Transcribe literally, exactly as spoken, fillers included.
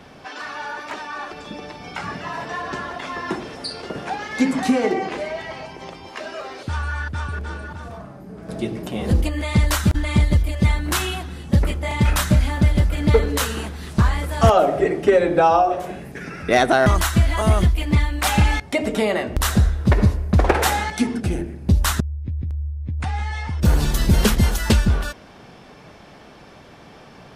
Get the candy. Get the candy. Looking at, looking at, looking at me. Look at that, look at how they're looking at me. Eyes up. Oh, get the cannon, dog. Yeah, sir. Uh, uh. Get the cannon. Get the cannon.